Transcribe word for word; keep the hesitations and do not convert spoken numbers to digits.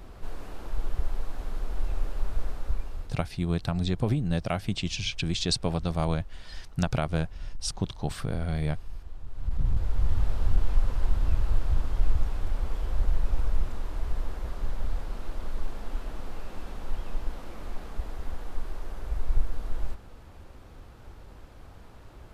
trafiły tam, gdzie powinny trafić i czy rzeczywiście spowodowały naprawę skutków, jak